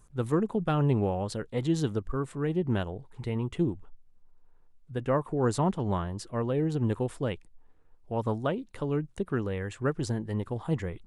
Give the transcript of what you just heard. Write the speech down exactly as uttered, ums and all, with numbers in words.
The vertical bounding walls are edges of the perforated metal containing tube. The dark horizontal lines are layers of nickel flake, while the light-colored thicker layers represent the nickel hydrate.